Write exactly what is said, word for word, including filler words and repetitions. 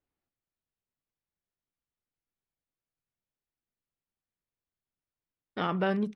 Ah beh, ogni